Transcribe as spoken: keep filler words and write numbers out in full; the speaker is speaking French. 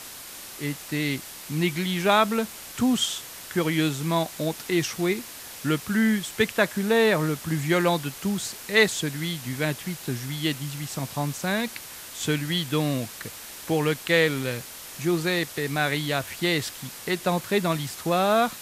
été négligeables, tous, curieusement, ont échoué. Le plus spectaculaire, le plus violent de tous est celui du vingt-huit juillet mille huit cent trente-cinq, celui donc pour lequel Giuseppe Maria Fieschi est entré dans l'histoire